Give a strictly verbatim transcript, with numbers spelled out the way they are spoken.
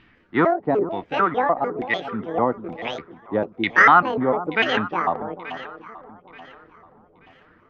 You can fulfill your obligation towards the state, yet keep on your division job.